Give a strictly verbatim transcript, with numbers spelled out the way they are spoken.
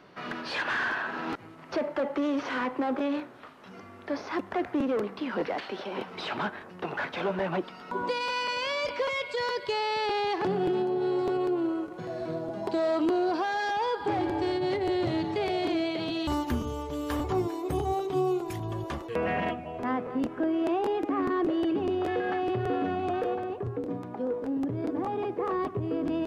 जब पति साथ न दे तो सब तकदीरें उल्टी हो जाती है। क्षमा, तुम घर चलो, मैं वहीं। देख चुके हम तो मोहब्बत तेरी, साथी कोई ऐसा मिले जो उम्र भर साथ रहे।